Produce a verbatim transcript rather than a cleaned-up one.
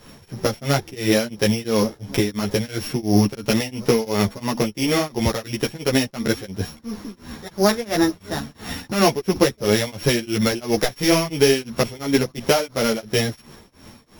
personas que han tenido que mantener su tratamiento en forma continua, como rehabilitación, también están presentes. ¿Las guardias garantizan? No, no, por supuesto, digamos, el, la vocación del personal del hospital para la atención